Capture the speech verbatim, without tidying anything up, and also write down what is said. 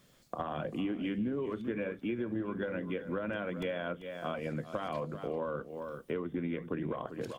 Uh, you, you knew it was going to, either we were going to get run out of gas uh, in the crowd, or, or it was going to get pretty raucous.